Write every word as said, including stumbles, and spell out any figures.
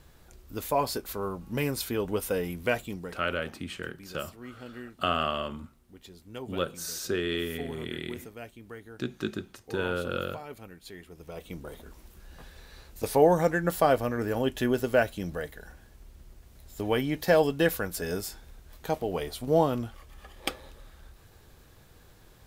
the faucet for Mansfield with a vacuum break. Tie-dye t-shirt. So, um, which is no vacuum let's see. four hundred with a vacuum breaker. Da, da, da, da, or also the five hundred series with a vacuum breaker. The four hundred and the five hundred are the only two with a vacuum breaker. The way you tell the difference is a couple ways. One,